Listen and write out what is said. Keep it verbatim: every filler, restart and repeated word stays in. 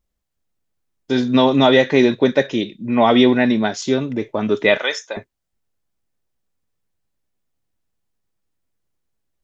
Entonces no, no había caído en cuenta que no había una animación de cuando te arrestan.